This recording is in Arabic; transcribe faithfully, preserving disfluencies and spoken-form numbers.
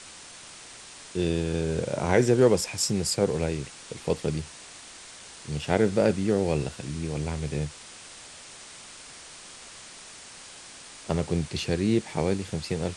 آه، عايز ابيعه بس حاسس ان السعر قليل الفترة دي. مش عارف بقى ابيعه ولا اخليه ولا اعمل ايه. انا كنت شاريه بحوالي خمسين الف